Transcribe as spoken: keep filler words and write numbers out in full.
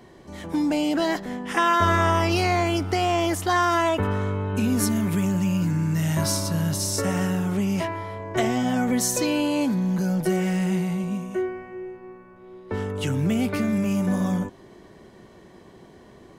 Baby, I hate things like, is it really necessary every single day? You're making me more